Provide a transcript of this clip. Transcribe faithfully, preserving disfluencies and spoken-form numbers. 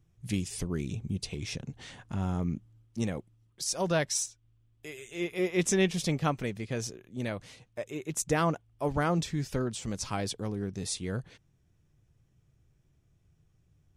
V three mutation. Um, you know, Celldex, it, it, it's an interesting company because, you know, it, it's down around two-thirds from its highs earlier this year.